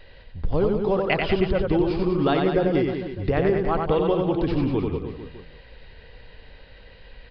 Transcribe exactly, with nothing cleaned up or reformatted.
ভয়ঙ্কর একশো মিটার দৌড় শুরুর লাইনে দাঁড়িয়ে ড্যানের পা টলমল করতে শুরু করল।